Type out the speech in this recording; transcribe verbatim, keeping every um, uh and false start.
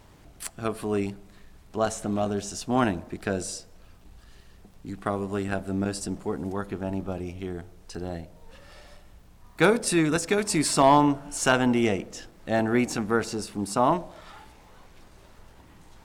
hopefully bless the mothers this morning, because you probably have the most important work of anybody here today. Go to, let's go to Psalm seventy-eight and read some verses from Psalm.